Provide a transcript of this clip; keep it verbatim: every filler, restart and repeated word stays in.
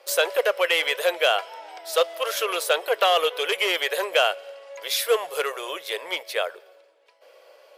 సంకటపడే విధంగా, సత్పురుషులు సంకటాలు తొలగే విధంగా విశ్వంభరుడు జన్మించాడు.